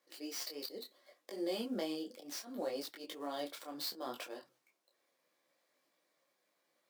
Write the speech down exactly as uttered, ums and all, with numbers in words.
At least stated, the name may in some ways be derived from Sumatra.